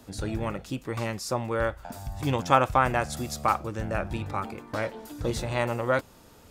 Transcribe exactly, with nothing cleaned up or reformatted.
And so you want to keep your hand somewhere, you know, try to find that sweet spot within that V pocket, right? Place your hand on the record.